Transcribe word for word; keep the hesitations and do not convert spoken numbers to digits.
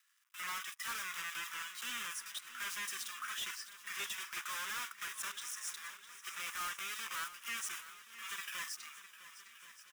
The amount of talent and genius which the present system crushes, and which would be grown out by such a system, would make our daily work easier and interesting.